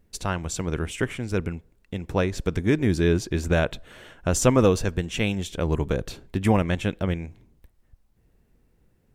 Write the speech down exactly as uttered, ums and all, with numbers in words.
this time with some of the restrictions that have been in place. But the good news is, is that uh, some of those have been changed a little bit. Did you want to mention, I mean...